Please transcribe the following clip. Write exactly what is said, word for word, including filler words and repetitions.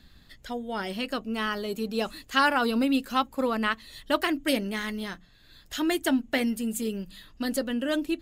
ถวายให้กับงานเลยทีเดียวถ้าเรายังไม่มีครอบครัวนะแล้วการเปลี่ยนงานเนี่ยถ้าไม่จำเป็นจริงๆมันจะเป็นเรื่องที่